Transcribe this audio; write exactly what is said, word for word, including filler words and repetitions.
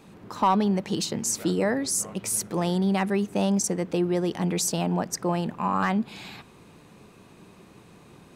calming the patient's fears, explaining everything so that they really understand what's going on.